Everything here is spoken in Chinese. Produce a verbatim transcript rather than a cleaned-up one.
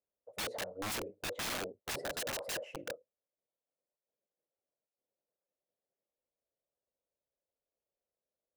非常无语，我就不想再聊下去了。